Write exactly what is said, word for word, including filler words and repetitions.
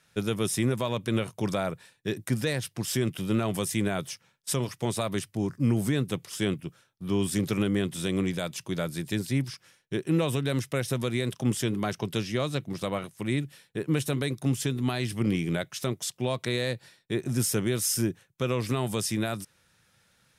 da vacina. Vale a pena recordar que dez por cento de não vacinados são responsáveis por noventa por cento dos internamentos em unidades de cuidados intensivos. Nós olhamos para esta variante como sendo mais contagiosa, como estava a referir, mas também como sendo mais benigna. A questão que se coloca é de saber se, para os não vacinados,